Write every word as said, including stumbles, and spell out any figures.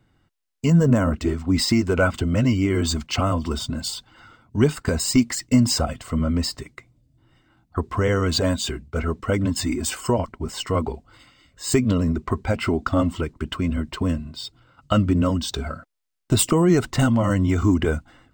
In the narrative, we see that after many years of childlessness, Rivka seeks insight from a mystic. Her prayer is answered, but her pregnancy is fraught with struggle, signaling the perpetual conflict between her twins, unbeknownst to her. The story of Tamar and Yehuda